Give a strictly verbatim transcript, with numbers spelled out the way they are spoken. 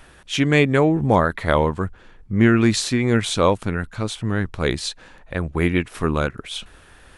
She made no remark, however, merely seating herself in her customary place and waited for letters.